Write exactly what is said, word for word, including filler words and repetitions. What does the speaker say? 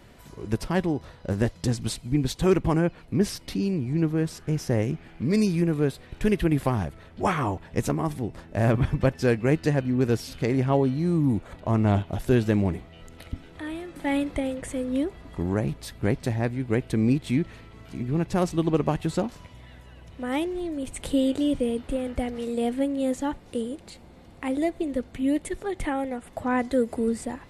the title uh, that has been bestowed upon her, Miss Teen Universe S A Mini Universe twenty twenty-five. Wow, it's a mouthful, uh, but uh, great to have you with us, Kaylee. How are you on uh, a Thursday morning? I am fine, thanks, and you? Great, great to have you, great to meet you. You want to tell us a little bit about yourself? My name is Kaylee Reddy and I'm eleven years of age. I live in the beautiful town of KwaDukuza.